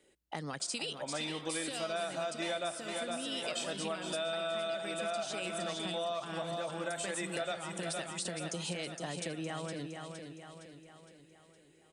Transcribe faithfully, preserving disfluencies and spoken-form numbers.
and watch T V. ومن يضلل فلا هادي له. أشهد أن لا إله إلا الله وحده لا شريك له. Authors that were starting to hit uh, Jody Allen.